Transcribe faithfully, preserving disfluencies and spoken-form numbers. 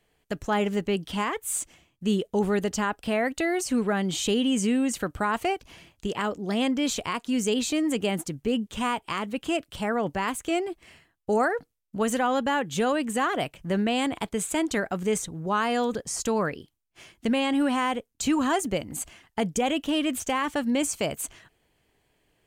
The plight of the big cats, the over-the-top characters who run shady zoos for profit, the outlandish accusations against big cat advocate Carol Baskin? Or was it all about Joe Exotic, the man at the center of this wild story? The man who had two husbands, a dedicated staff of misfits,